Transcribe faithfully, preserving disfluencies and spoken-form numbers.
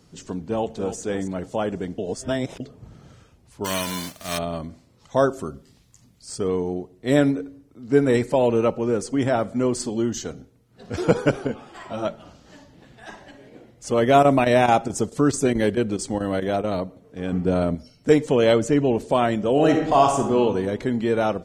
from Delta, Delta saying my flight had been canceled from um, Hartford. So, and then they followed it up with this: we have no solution. uh, so I got on my app. It's the first thing I did this morning when I got up, and um, thankfully I was able to find the only possibility. I couldn't get out of